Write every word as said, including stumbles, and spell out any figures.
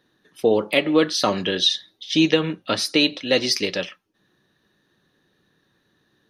For Edward Saunders Cheetham, a state legislator.